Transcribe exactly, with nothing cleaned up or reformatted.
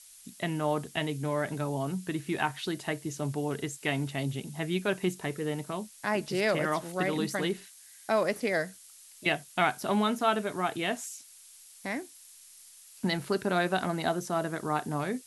and nod and ignore it and go on. But if you actually take this on board, it's game changing. Have you got a piece of paper there, Nicole? I do. Just tear it's off right with a loose front... leaf. Oh, it's here. Yeah. All right. So on one side of it, write yes. Okay. And then flip it over, and on the other side of it, write no.